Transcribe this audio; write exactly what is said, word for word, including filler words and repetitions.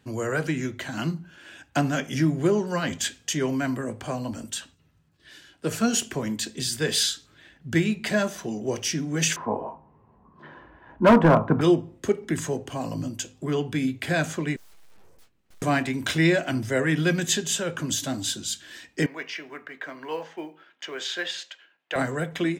wherever you can, and that you will write to your Member of Parliament. The first point is this: be careful what you wish for. No doubt the bill put before Parliament will be carefully providing clear and very limited circumstances in which it would become lawful to assist directly